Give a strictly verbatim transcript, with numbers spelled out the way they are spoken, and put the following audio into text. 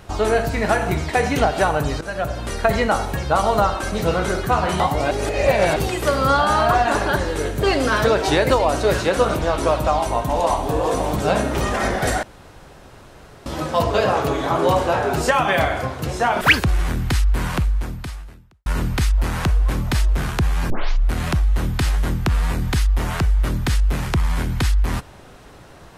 所以说心里还是挺开心的。这样的你是在这开心的，然后呢，你可能是看了一眼，一怎么？对呢。这个节奏啊，这个节奏你们要抓掌握好，好不好？来，好，可以了。我来下边，下边。